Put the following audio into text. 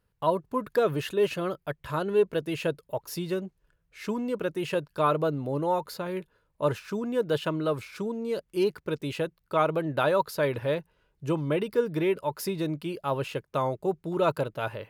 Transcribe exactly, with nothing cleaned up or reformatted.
Output का विश्लेषण अट्ठानवे प्रतिशत ऑक्सीजन, शून्य प्रतिशत कार्बन मोनोऑक्साइड और शून्य दशमलव शून्य एक प्रतिशत कार्बन डाइऑक्साइड है जो मेडिकल ग्रेड ऑक्सीजन की आवश्यकताओं को पूरा करता है।